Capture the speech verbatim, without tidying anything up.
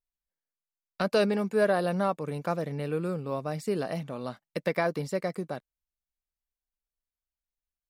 Antoi minun pyöräillä naapurin kaverini Lulun luo vain sillä ehdolla, että käytin sekä kypärä